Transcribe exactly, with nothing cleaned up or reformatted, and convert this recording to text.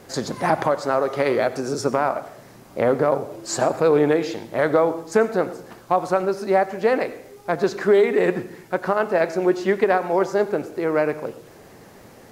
If that part's not okay, after this is about. Ergo, self-alienation. Ergo, symptoms. All of a sudden, this is iatrogenic. I've just created a context in which you could have more symptoms, theoretically.